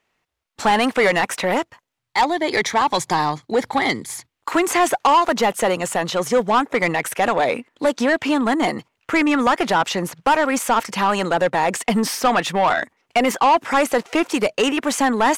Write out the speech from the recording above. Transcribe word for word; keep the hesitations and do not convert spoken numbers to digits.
Planning for your next trip? Elevate your travel style with Quince. Quince has all the jet-setting essentials you'll want for your next getaway, like European linen, premium luggage options, buttery soft Italian leather bags, and so much more. And is all priced at fifty to eighty percent less